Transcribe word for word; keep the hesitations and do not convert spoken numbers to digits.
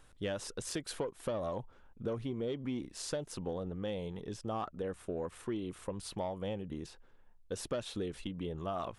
Yes, a six-foot fellow, though he may be sensible in the main, is not therefore free from small vanities, especially if he be in love.